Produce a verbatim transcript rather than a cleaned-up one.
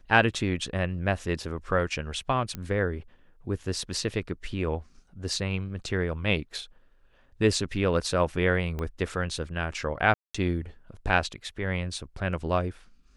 attitudes and methods of approach and response vary with the specific appeal the same material makes, this appeal itself varying with difference of natural aptitude, of past experience, of plan of life,